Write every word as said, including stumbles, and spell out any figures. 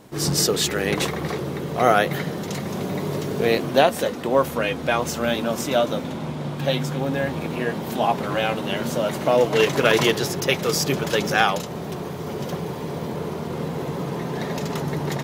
This is so strange. Alright. Wait, that's that door frame bouncing around. You know, see how the pegs go in there? You can hear it flopping around in there. So that's probably a good idea just to take those stupid things out.